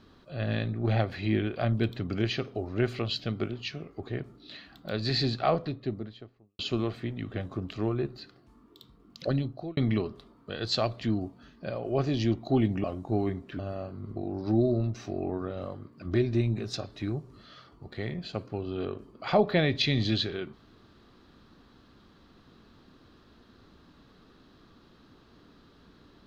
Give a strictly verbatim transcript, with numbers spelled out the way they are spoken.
and we have here ambient temperature or reference temperature. Okay, uh, this is outlet temperature from the solar field. You can control it. On your cooling load, it's up to you. Uh, what is your cooling load? Going to um, room for um, a building, it's up to you. Okay, suppose uh, how can I change this? Uh,